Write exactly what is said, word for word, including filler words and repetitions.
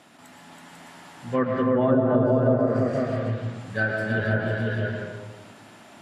but the ball was that he had